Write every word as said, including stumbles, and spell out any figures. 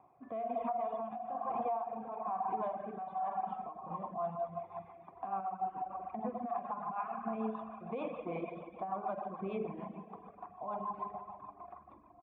Denn ich habe ja schon öfters hier im Podcast über das Thema Stress gesprochen und ähm, es ist mir einfach wahnsinnig wichtig, darüber zu reden. Und